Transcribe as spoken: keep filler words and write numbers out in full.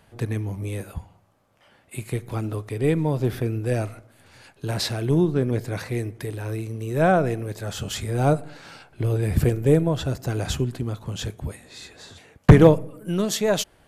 tenemos miedo. Y que cuando queremos defender la salud de nuestra gente, la dignidad de nuestra sociedad, lo defendemos hasta las últimas consecuencias. Pero no se